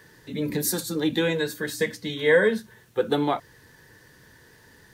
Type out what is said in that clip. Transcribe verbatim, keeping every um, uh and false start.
We've been consistently doing this for sixty years, but the